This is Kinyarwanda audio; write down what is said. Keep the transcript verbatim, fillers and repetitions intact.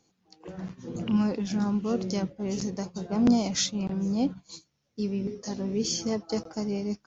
Mu ijambo rye Perezida Kagame yashimye ibi bitaro bishya by'Akarere ka